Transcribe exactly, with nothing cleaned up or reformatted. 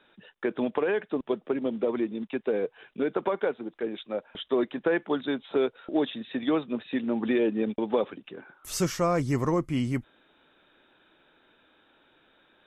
к этому проекту под прямым давлением Китая. Но это показывает, конечно, что Китай пользуется очень серьезным, сильным влиянием в Африке. В США, Европе и